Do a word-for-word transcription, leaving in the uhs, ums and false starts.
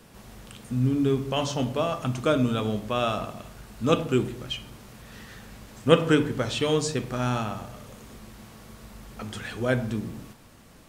Nous ne pensons pas, en tout cas nous n'avons pas notre préoccupation. Notre préoccupation, ce n'est pas Abdoulaye Wade ou